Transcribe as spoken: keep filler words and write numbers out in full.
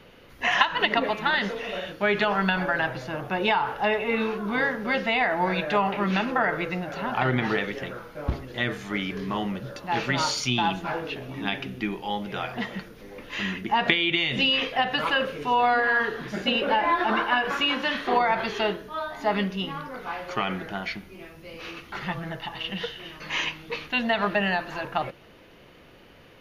Happened a couple times where you don't remember an episode, but yeah, I, it, we're we're there where you don't remember everything that's happened. I remember everything, every moment, that's every not, scene, and I can do all the dialogue. Ep- fade in. See episode four, see, uh, I mean, uh, season four, episode seventeen. Crime and the Passion. Crime and the Passion. There's never been an episode called